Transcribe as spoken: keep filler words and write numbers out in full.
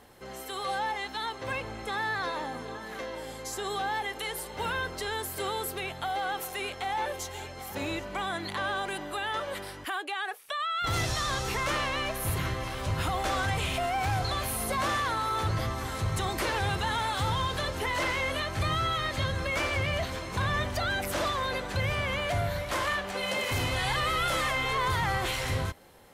So what if I break down? So what if this world just throws me off the edge? Feet run out of ground, I gotta find my pace. I wanna hear my sound, don't care about all the pain in front of me. I just wanna be happy.